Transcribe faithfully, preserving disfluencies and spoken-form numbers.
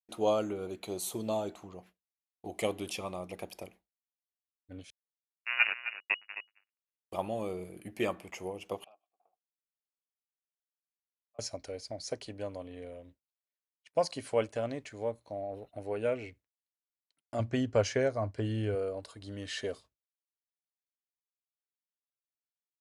étoiles, euh, avec euh, sauna et tout, genre. Au cœur de Tirana, de la capitale. Magnifique. Vraiment euh, huppé un peu, tu vois. J'ai pas pris. Ah, c'est intéressant. Ça qui est bien dans les. euh, Je pense qu'il faut alterner, tu vois, quand en voyage, un pays pas cher, un pays euh, entre guillemets cher.